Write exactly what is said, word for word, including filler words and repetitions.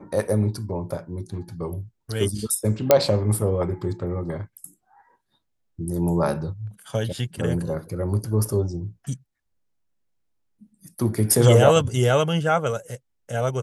É, é muito bom, tá? Muito, muito bom. Inclusive, eu Quake. sempre baixava no celular depois pra jogar, emulado. Pode Pra crer, cara. lembrar, que era muito gostosinho. E, E tu, o que que você e ela, jogava? e ela manjava, ela, ela